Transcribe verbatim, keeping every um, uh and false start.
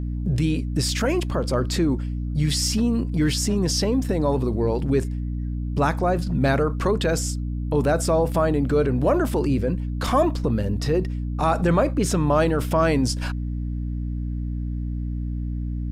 The the strange parts are too, you've seen you're seeing the same thing all over the world with Black Lives Matter protests. Oh, that's all fine and good and wonderful, even complemented. Uh, there might be some minor fines.